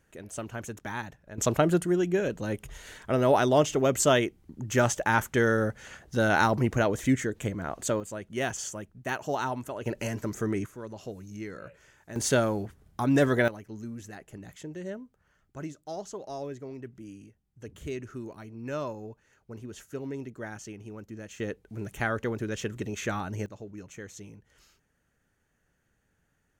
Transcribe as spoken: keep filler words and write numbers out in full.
and sometimes it's bad, and sometimes it's really good. Like, I don't know, I launched a website just after the album he put out with Future came out. So it's like, yes, like that whole album felt like an anthem for me for the whole year. And so I'm never going to like lose that connection to him, but he's also always going to be the kid who I know when he was filming Degrassi and he went through that shit, when the character went through that shit of getting shot and he had the whole wheelchair scene.